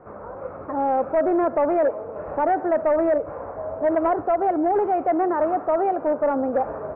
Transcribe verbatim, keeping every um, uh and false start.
புதினா துவையல், கருவேப்பிலை துவையல், இந்த மாதிரி துவையல் மூலிகை ஐட்டமே நிறைய துவையல் கொடுக்குறோம் இங்கே.